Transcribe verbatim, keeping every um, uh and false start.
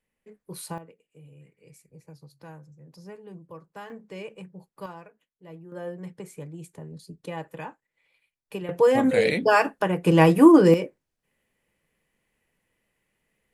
usar eh, es- esa sustancia. Entonces, lo importante es buscar la ayuda de un especialista, de un psiquiatra, que le pueda Ok. medicar para que le ayude